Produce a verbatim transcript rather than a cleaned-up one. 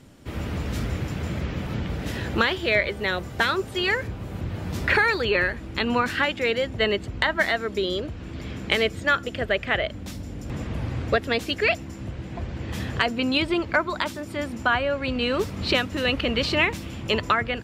My hair is now bouncier, curlier, and more hydrated than it's ever ever been, and it's not because I cut it. What's my secret? I've been using Herbal Essence's Bio Renew shampoo and conditioner in argan